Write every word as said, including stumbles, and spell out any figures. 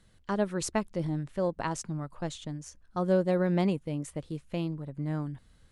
Out of respect to him, Philip asked no more questions, although there were many things that he fain would have known.